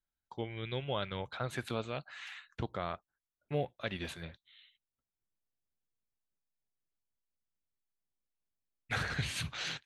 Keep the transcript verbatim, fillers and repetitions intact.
込むのも、あの、関節技とかもありですね。そう